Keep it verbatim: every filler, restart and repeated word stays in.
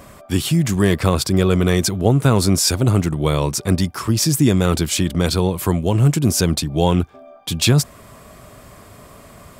The huge rear casting eliminates one thousand seven hundred welds and decreases the amount of sheet metal from one hundred seventy-one to just